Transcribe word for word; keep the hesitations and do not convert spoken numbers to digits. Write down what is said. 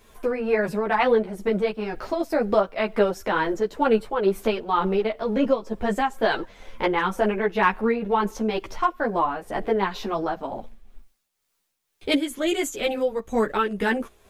three years, Rhode Island has been taking a closer look at ghost guns. A twenty twenty state law made it illegal to possess them. And now Senator Jack Reed wants to make tougher laws at the national level. In his latest annual report on gun